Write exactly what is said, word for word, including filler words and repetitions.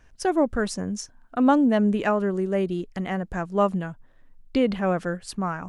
Several persons, among them the elderly lady and Anna Pavlovna, did, however, smile.